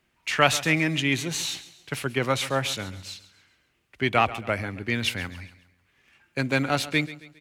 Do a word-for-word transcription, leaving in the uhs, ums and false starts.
trusting in Jesus to forgive us for our sins, to be adopted by him, to be in his family. And then us being